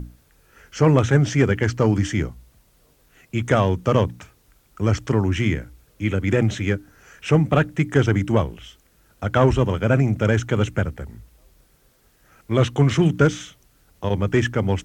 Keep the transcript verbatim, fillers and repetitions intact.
Són l'essència d'aquesta audició. I que el tarot, l'astrologia i l'evidència són pràctiques habituals, a causa del gran interès que desperten. Les consultes, el mateix que molts